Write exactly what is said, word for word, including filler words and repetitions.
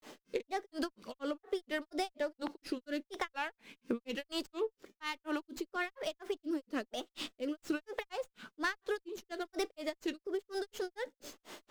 এটা কিন্তু all over প্রিন্টের মধ্যে এটাও কিন্তু খুব সুন্দর একটি কালার এবং এটা নিচেও প্যাড হলো কুচি করা, এটা ফিটিং হয়ে থাকবে। এগুলো প্রাইস মাত্র তিনশো টাকার মধ্যে পেয়ে যাচ্ছেন খুবই সুন্দর সুন্দর